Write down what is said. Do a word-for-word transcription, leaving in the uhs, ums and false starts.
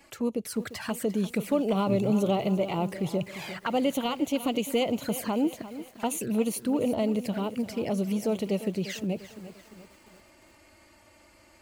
Kulturbezug-Tasse, die ich gefunden habe in unserer N D R-Küche. Aber Literatentee fand ich sehr interessant. Was würdest du in einen Literatentee, also wie sollte der für dich schmecken?